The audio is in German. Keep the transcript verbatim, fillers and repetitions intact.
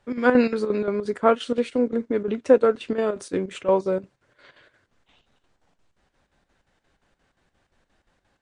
Ich meine, so in der musikalischen Richtung bringt mir Beliebtheit deutlich mehr als irgendwie schlau sein.